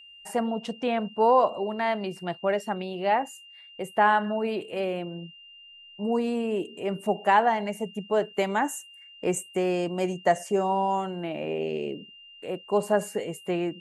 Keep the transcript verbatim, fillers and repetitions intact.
Hace mucho tiempo, una de mis mejores amigas estaba muy, eh, muy enfocada en ese tipo de temas, este, meditación, eh, eh, cosas este,